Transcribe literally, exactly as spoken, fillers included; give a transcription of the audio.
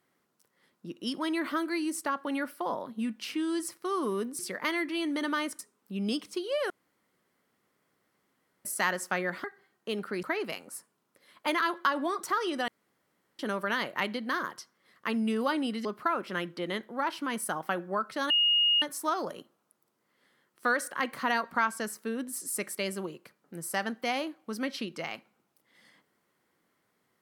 You eat when you're hungry, you stop when you're full. You choose foods, your energy and minimize unique to you. Satisfy your hunger, increase cravings. And I, I won't tell you that I did overnight. I did not. I knew I needed to approach and I didn't rush myself. I worked on it slowly. First, I cut out processed foods six days a week. And the seventh day was my cheat day.